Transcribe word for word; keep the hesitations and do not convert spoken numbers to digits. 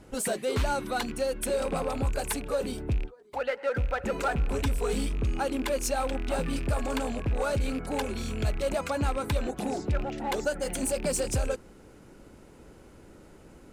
Lusa they love and date baba mo kategori Kulete lupate bad kuri foi Ali mpecha upya bika mono mukuwali nkuli Ngateli apana bavye muku Oda tetinse keshe chalo